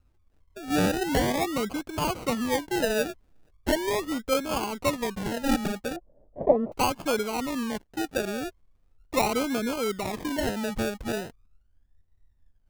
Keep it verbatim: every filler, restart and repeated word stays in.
મેં નજીકમાં સહયોગીઓએ અન્ય હિતોને આગળ વધારવા માટે સંસ્થા છોડવાનું નક્કી કર્યું ત્યારે મને ઉદાસીનો અનુભવ થયો.